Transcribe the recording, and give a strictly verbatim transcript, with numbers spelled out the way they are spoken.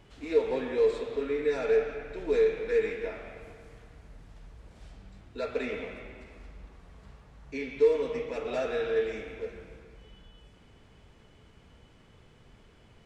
Io voglio sottolineare due verità. La prima, il dono di parlare le lingue.